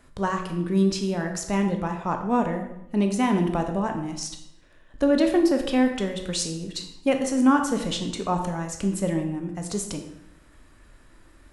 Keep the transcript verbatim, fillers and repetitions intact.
Black and green tea are expanded by hot water and examined by the botanist. Though a difference of character is perceived, yet this is not sufficient to authorize considering them as distinct.